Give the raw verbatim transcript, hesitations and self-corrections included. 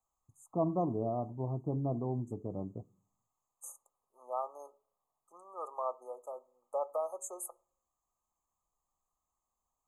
Skandal ya. Bu hakemlerle olmayacak herhalde. Yani bilmiyorum abi ya. Yani ben, ben hep şey